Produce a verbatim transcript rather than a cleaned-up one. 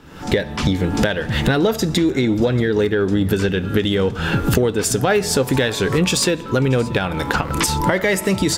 get even better. And I'd love to do a one year later revisited video for this device, so if you guys are interested, let me know down in the comments. All right guys, thank you so